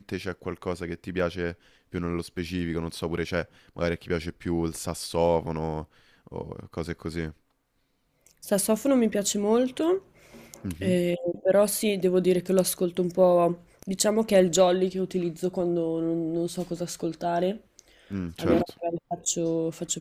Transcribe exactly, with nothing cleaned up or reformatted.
c'è qualcosa che ti piace più nello specifico, non so, pure c'è magari a chi piace più il sassofono o cose così. Sassofono mi piace molto, Mhm. eh, però sì, devo dire che lo ascolto un po'. Diciamo che è il jolly che utilizzo quando non, non so cosa ascoltare. Mm, Allora certo. magari faccio, faccio